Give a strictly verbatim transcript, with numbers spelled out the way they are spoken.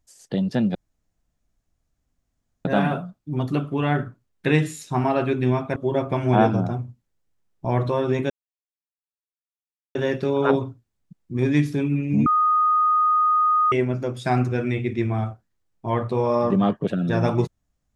Tension खत्म। या मतलब पूरा स्ट्रेस हमारा जो दिमाग का पूरा कम हो हाँ जाता था। हाँ। और तो और देखा जाए तो हाँ म्यूजिक सुन के मतलब शांत करने की दिमाग। और तो और दिमाग को शांत ज्यादा करने की।